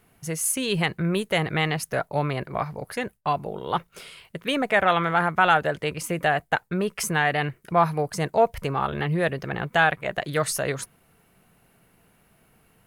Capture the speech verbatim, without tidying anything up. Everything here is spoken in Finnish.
siis siihen, miten menestyä omien vahvuuksien avulla. Et viime kerralla me vähän väläyteltiinkin sitä, että miksi näiden vahvuuksien optimaalinen hyödyntäminen on tärkeää, jos sä just